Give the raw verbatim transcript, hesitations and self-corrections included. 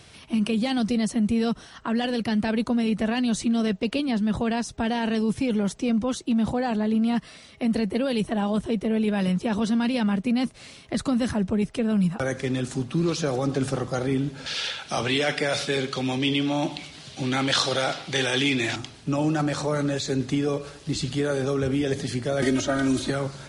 en que ya no tiene sentido hablar del Cantábrico Mediterráneo, sino de pequeñas mejoras para reducir los tiempos y mejorar la línea entre Teruel y Zaragoza y Teruel y Valencia. José María Martínez es concejal por Izquierda Unida. Para que en el futuro se aguante el ferrocarril, habría que hacer como mínimo una mejora de la línea, no una mejora en el sentido ni siquiera de doble vía electrificada que nos han anunciado